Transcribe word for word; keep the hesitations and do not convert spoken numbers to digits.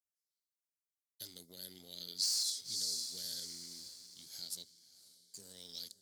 And the when was, you know, when you have a girl like